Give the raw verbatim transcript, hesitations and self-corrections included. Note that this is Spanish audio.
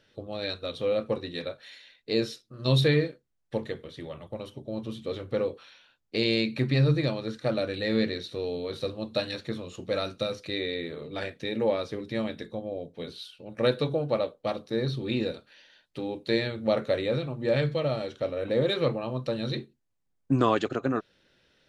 como de andar sobre la cordillera, es, no sé, porque pues igual no conozco como tu situación, pero eh, ¿qué piensas, digamos, de escalar el Everest o estas montañas que son súper altas, que la gente lo hace últimamente como pues un reto como para parte de su vida? ¿Tú te embarcarías en un viaje para escalar el Everest o alguna montaña así? No, yo creo que no